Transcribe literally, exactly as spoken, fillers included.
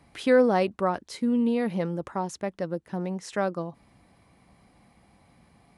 Pure light brought too near him the prospect of a coming struggle.